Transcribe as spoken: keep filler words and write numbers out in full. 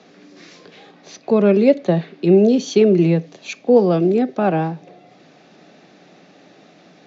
Скоро лето и мне семь лет школа мне пора